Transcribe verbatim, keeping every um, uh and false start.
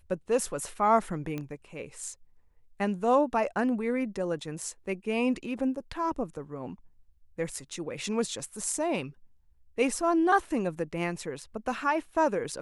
But this was far from being the case, and though by unwearied diligence they gained even the top of the room, their situation was just the same. They saw nothing of the dancers but the high feathers